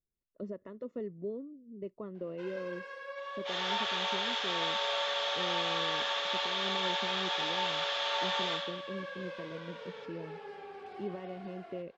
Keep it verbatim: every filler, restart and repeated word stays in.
O sea, tanto fue el boom de cuando ellos sacaron esa canción que eh, sacaron una versión en italiano, y esa versión en, en italiano es opción. Y varias gente